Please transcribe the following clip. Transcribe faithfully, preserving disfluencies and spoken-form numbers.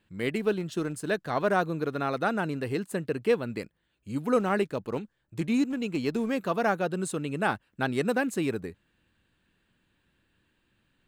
Medieval இன்சூரன்ஸ்ல cover ஆகுங்கறதுனால தான் நான் இந்த ஹெல்த் சென்டருக்கே வந்தேன். இவ்ளோ நாளைக்கு அப்புறம் திடீர்னு நீங்க எதுவுமே கவர் ஆகாதுன்னு சொன்னீங்கன்னா நான் என்ன தான் செய்யறது?